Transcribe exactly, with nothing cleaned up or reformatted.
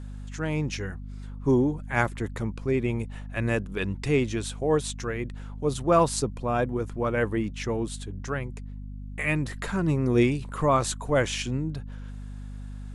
stranger, who, after completing an advantageous horse trade, was well supplied with whatever he chose to drink, and cunningly cross-questioned